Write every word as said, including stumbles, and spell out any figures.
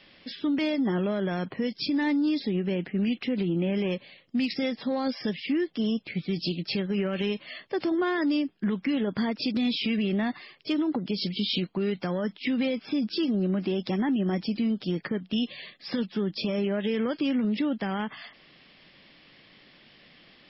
Sumbe Nalola Perchina Nisui Pimitri Nele Mixes Hoa Subshuki Tuzi Chigori, the Tomani, Lugula Pachine Shuvina, Jinunguki Shiku, Dawa Juve Jing Mude Ganami Majidunki Kubdi, Suzu Che Yori Lodi Lumjuda.